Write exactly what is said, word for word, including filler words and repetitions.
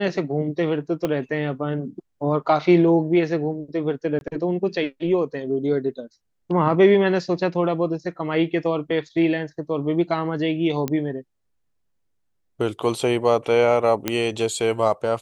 ऐसे घूमते फिरते तो रहते हैं अपन, और काफी लोग भी ऐसे घूमते फिरते रहते हैं, तो उनको चाहिए होते हैं वीडियो एडिटर्स। तो वहां पे भी मैंने सोचा थोड़ा बहुत ऐसे कमाई के तौर पे, फ्रीलांस के तौर पे भी काम आ जाएगी ये हॉबी मेरे। बिल्कुल सही बात है यार। अब ये जैसे वहाँ पे आप